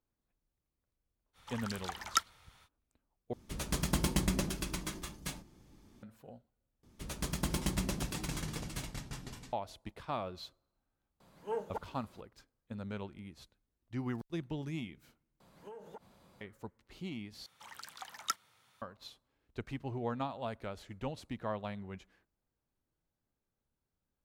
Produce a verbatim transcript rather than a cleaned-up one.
in the Middle East. Or because of conflict in the Middle East. Do we really believe for peace to people who are not like us, who don't speak our language,